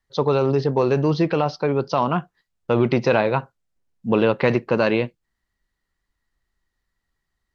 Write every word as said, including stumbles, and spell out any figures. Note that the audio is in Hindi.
बच्चों को जल्दी से बोल दे, दूसरी क्लास का भी बच्चा हो ना, तो अभी टीचर आएगा, बोलेगा क्या दिक्कत आ रही है।